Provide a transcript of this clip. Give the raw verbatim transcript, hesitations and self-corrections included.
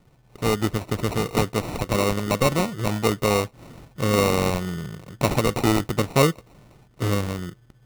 eh, dicen que se ha vuelto sacado en Inglaterra, le han vuelto eh, pasar el Twitter Hulk, eh,